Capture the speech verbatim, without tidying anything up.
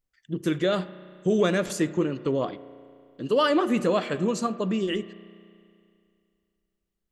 وتلقاه هو نفسه يكون انطوائي. انطوائي ما في توحد، هو إنسان طبيعي